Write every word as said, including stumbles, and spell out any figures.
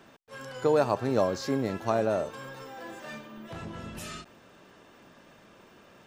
各位好朋友，新年快乐！